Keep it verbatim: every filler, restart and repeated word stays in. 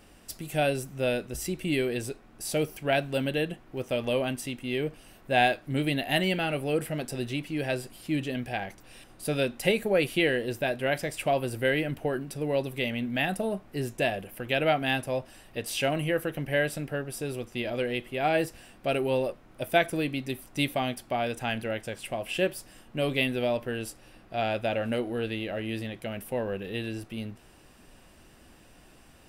It's because the, the C P U is so thread limited with a low-end C P U that moving any amount of load from it to the G P U has huge impact. So the takeaway here is that DirectX twelve is very important to the world of gaming. Mantle is dead. Forget about Mantle. It's shown here for comparison purposes with the other A P Is, but it will effectively be de defunct by the time DirectX twelve ships. No game developers uh, that are noteworthy are using it going forward. It is being